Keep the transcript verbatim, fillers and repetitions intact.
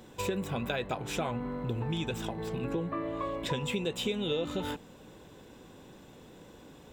深藏在岛上浓密的草丛中，成群的天鹅和海